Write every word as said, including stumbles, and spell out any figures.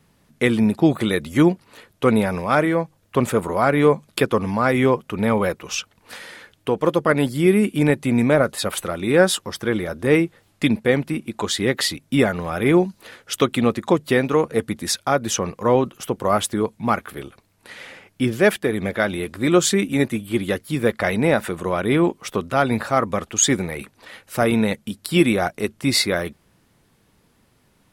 ελληνικού γλεντιού τον Ιανουάριο, τον Φεβρουάριο και τον Μάιο του νέου έτους. Το πρώτο πανηγύρι είναι την ημέρα της Αυστραλίας, Australia Day, την πέμπτη εικοστή έκτη Ιανουαρίου, στο κοινοτικό κέντρο επί της Addison Road στο προάστιο Markville. Η δεύτερη μεγάλη εκδήλωση είναι την Κυριακή δεκαεννέα Φεβρουαρίου στο Darling Harbour του Σίδνεϊ. Θα είναι η κύρια ετήσια